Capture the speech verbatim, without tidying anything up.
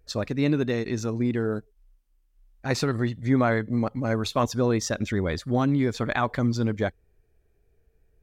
So like at the end of the day, as a leader, I sort of view my, my, my responsibility set in three ways. One, you have sort of outcomes and objectives.